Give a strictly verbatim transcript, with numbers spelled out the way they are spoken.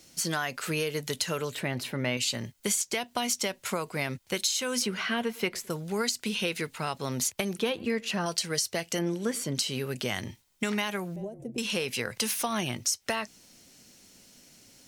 and I created the Total Transformation, the step-by-step program that shows you how to fix the worst behavior problems and get your child to respect and listen to you again. No matter what the behavior, defiance, back...